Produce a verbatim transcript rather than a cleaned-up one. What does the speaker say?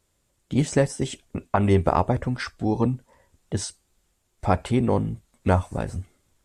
Dies lässt sich an den Bearbeitungsspuren des Parthenon nachweisen.